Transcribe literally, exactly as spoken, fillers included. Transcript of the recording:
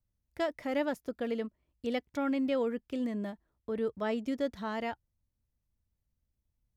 മിക്ക ഖരവസ്തുക്കളിലും ഇലക്ട്രോണിന്റെ ഒഴുക്കിൽനിന്ന് ഒരു വൈദ്യുതധാര